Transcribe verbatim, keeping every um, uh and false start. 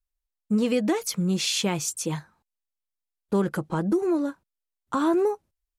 Не видать мне счастья. Только подумала, а оно